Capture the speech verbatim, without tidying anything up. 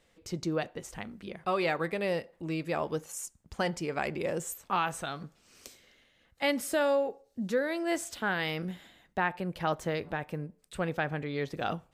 to do at this time of year. Oh yeah, we're going to leave y'all with plenty of ideas. Awesome. And so during this time, back in Celtic, back in twenty-five hundred years ago,